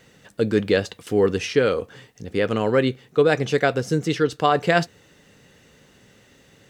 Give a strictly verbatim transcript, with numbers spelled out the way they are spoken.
a good guest for the show. And if you haven't already, go back and check out the Cincy Shirts podcast.